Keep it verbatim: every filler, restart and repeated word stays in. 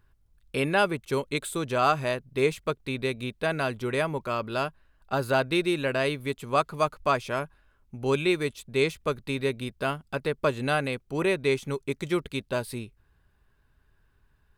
ਇਨ੍ਹਾਂ ਵਿੱਚੋਂ ਇੱਕ ਸੁਝਾਅ ਹੈ ਦੇਸ਼ ਭਗਤੀ ਦੇ ਗੀਤਾਂ ਨਾਲ ਜੁੜਿਆ ਮੁਕਾਬਲਾ, ਆਜ਼ਾਦੀ ਦੀ ਲੜਾਈ ਵਿੱਚ ਵੱਖ ਵੱਖ ਭਾਸ਼ਾ, ਬੋਲੀ ਵਿੱਚ ਦੇਸ਼ ਭਗਤੀ ਦੇ ਗੀਤਾਂ ਅਤੇ ਭਜਨਾਂ ਨੇ ਪੂਰੇ ਦੇਸ਼ ਨੂੰ ਇਕਜੁੱਟ ਕੀਤਾ ਸੀ।